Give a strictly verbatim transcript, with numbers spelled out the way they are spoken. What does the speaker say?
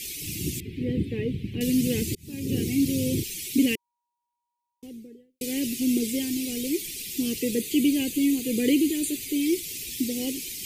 Yes guys, आज हम Jurassic park जा रहे हैं जो बिलारी, बहुत बढ़िया जगह है, बहुत मज़े आने वाले हैं। वहाँ पे बच्चे भी जाते हैं, वहाँ पे बड़े भी जा सकते हैं। बहुत